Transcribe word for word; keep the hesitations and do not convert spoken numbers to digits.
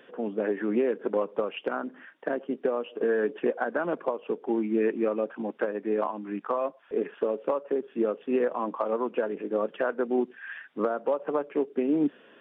پانزده ژوئیه ارتباط داشتن تاکید داشت که عدم پاسخگویی ایالات متحده آمریکا احساسات سیاسی آنکارا رو جریحه‌دار کرده بود و با توجه به این